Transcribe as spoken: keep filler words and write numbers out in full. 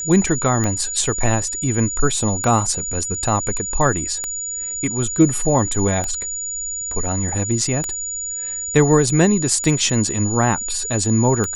Winter garments surpassed even personal gossip as the topic at parties. It was good form to ask, "Put on your heavies yet?" There were as many distinctions in wraps as in motor